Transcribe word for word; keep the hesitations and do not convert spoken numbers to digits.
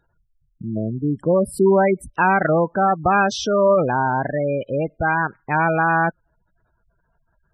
Mendiko zuaitz arroka baso larre eta alak.